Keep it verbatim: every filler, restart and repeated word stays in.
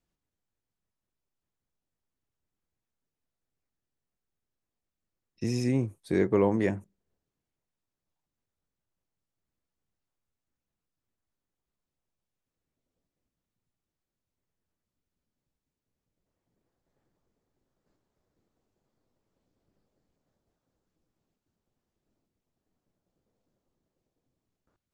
Sí, sí, sí, soy de Colombia.